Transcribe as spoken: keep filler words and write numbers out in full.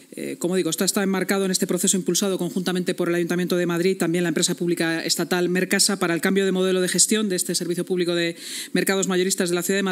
Eh, como digo, esto está enmarcado en este proceso impulsado conjuntamente por el Ayuntamiento de Madrid, también la empresa pública estatal Mercasa, para el cambio de modelo de gestión de este servicio público de mercados mayoristas de la ciudad de Madrid.